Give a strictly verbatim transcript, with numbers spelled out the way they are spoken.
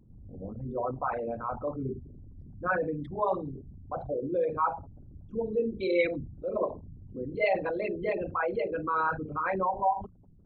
โอ้โหถ้าย้อนไปนะครับก็คือน่าจะเป็นช่วงปฐมเลยครับช่วงเล่นเกมแล้วก็แบบเหมือนแย่งกันเล่นแย่งกันไปแย่งกันมาสุดท้ายน้องร้อง